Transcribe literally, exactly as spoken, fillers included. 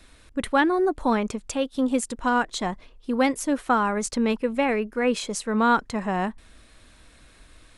But when on the point of taking his departure, he went so far as to make a very gracious remark to her.